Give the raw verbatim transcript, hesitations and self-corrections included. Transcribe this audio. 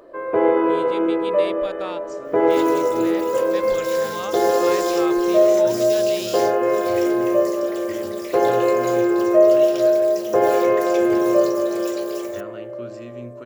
कि जे मिगी नहीं पता जे जिसलै मैं परसों आए साफ सी होग जां नेईं। Ela inclusive